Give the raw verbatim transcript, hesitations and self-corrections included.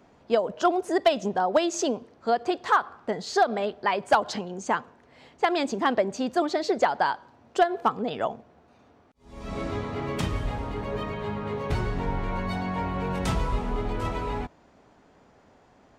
有中资背景的微信和 TikTok 等社媒来造成影响。下面请看本期纵深视角的专访内容。